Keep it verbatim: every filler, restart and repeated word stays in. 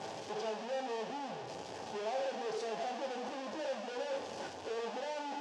Porque al día de hoy, que ahora nuestro alcance del público, el gran